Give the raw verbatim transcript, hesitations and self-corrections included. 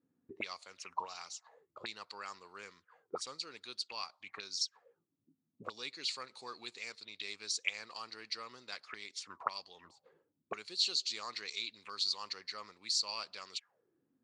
the offensive glass, clean up around the rim, the Suns are in a good spot because the Lakers front court with Anthony Davis and Andre Drummond, that creates some problems. But if it's just DeAndre Ayton versus Andre Drummond, we saw it down the